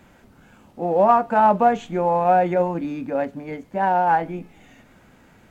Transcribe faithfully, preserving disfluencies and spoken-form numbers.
O ką bašliojau Rygos miestely.